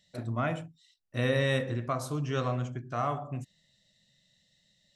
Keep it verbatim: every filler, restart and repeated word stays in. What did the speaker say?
tudo mais. É, ele passou o dia lá no hospital com